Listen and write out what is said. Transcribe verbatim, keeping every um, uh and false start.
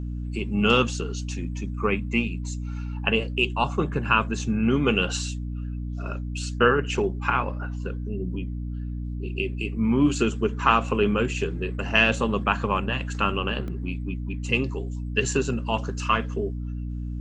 it nerves us to, to great deeds. And it, it often can have this numinous uh, spiritual power that you know, we it, it moves us with powerful emotion. The, the hairs on the back of our neck stand on end. We, we, we tingle. This is an archetypal